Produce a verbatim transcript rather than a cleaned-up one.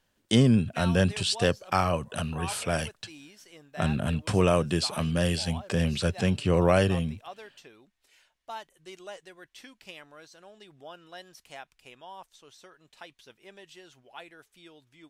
in and then to step out and reflect and, and pull out these amazing themes. I think your writing... But they let, there were two cameras and only one lens cap came off, so certain types of images, wider field view